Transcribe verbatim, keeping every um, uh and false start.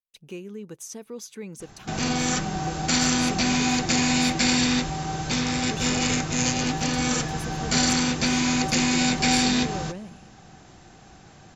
gaily with several strings of tiny